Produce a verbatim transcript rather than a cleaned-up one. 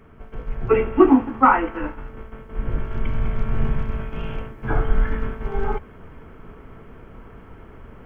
But it wouldn't surprise her.